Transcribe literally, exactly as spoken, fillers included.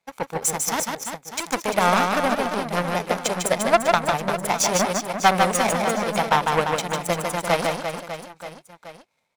phục vụ sản xuất. Trước thực tế đó, các đơn vị thủy nông lại tập trung dẫn nước bằng máy bơm rã chiến và nấu dẻo hơn để đảm bảo nguồn cho nông dân gieo cấy.